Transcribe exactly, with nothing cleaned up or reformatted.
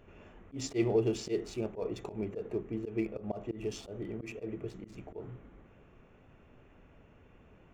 Its statement also said Singapore is committed to preserving a multiracial society in which every person is equal.